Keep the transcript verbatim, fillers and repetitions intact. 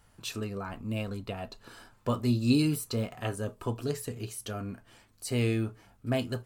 actually like nearly dead, but they used it as a publicity stunt to make the